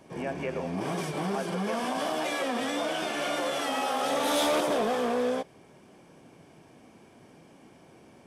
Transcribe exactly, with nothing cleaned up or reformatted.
Neon yellow. Also erstmal